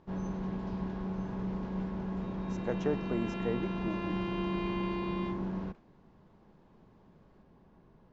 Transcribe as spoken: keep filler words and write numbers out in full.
Скачать поисковик Google.